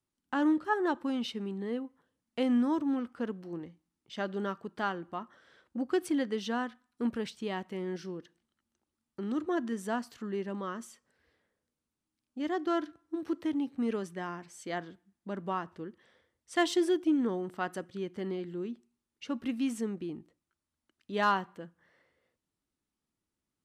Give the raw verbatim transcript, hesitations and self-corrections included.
arunca înapoi în șemineu enormul cărbune și aduna cu talpa bucățile de jar împrăștiate în jur. În urma dezastrului rămas, era doar un puternic miros de ars, iar bărbatul se așeză din nou în fața prietenei lui și o privi zâmbind. Iată,